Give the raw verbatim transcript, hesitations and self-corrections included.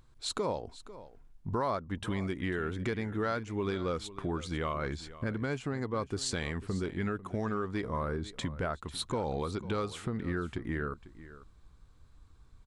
Skull. Broad between the ears, getting gradually less towards the eyes, and measuring about the same from the inner corner of the eyes to back of skull as it does from ear to ear.